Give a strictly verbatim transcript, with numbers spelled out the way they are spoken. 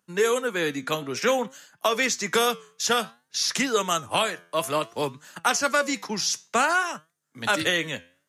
nævneværdig konklusion, og hvis de gør, så skider man højt og flot på dem. Altså, hvad vi kunne spare Men af det... penge